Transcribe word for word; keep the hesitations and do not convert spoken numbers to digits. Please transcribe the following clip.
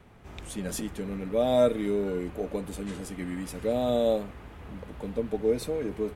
si naciste o no en el barrio, o cuántos años hace que vivís acá. Contá un poco de eso y después